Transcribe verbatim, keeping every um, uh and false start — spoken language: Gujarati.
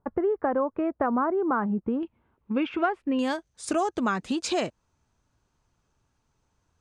ખાતરી કરો કે તમારી માહિતી વિશ્વસનીય સ્ત્રોતમાંથી છે.